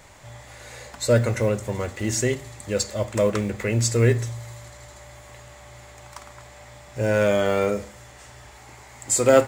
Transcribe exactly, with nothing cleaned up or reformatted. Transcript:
So I control it from my P C, just uploading the prints to it. Uh, so that